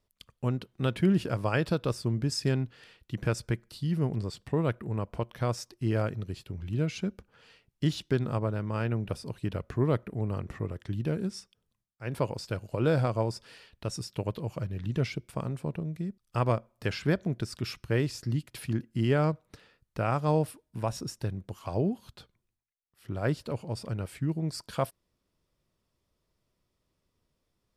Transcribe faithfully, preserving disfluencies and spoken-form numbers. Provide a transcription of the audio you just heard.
Und natürlich erweitert das so ein bisschen die Perspektive unseres Product Owner Podcast eher in Richtung Leadership. Ich bin aber der Meinung, dass auch jeder Product Owner ein Product Leader ist. Einfach aus der Rolle heraus, dass es dort auch eine Leadership-Verantwortung gibt. Aber der Schwerpunkt des Gesprächs liegt viel eher darauf, was es denn braucht, vielleicht auch aus einer Führungskraft,